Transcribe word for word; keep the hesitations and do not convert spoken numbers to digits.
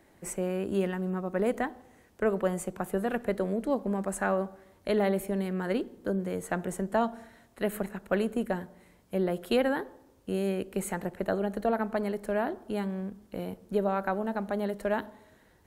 y en la misma papeleta, pero que pueden ser espacios de respeto mutuo, como ha pasado en las elecciones en Madrid, donde se han presentado tres fuerzas políticas en la izquierda eh, que se han respetado durante toda la campaña electoral y han eh, llevado a cabo una campaña electoral